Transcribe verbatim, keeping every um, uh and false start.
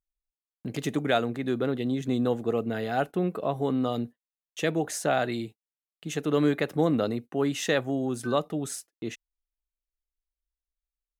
Kicsit ugrálunk időben, ugye Nyizsnyij Novgorodnál jártunk, ahonnan Csebokszárij, ki se tudom őket mondani, Poisevu, Zlatuszt és